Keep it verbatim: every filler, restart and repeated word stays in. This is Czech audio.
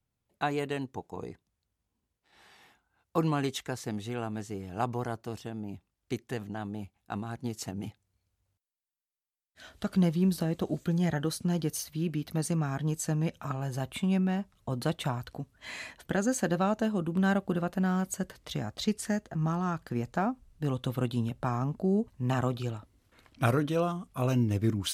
a jeden pokoj. Od malička jsem žila mezi laboratořemi, pitevnami a márnicemi. Tak nevím, zda je to úplně radostné dětství být mezi márnicemi, ale začněme od začátku. V Praze se devátého dubna roku devatenáct set třicet tři malá Květa, bylo to v rodině Pánků, narodila. Narodila, ale nevyrůstala.